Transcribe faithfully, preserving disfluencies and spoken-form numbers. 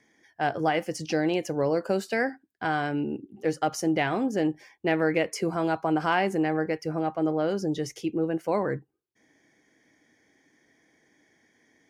uh, life. It's a journey. It's a roller coaster. Um, there's ups and downs, and never get too hung up on the highs and never get too hung up on the lows, and just keep moving forward.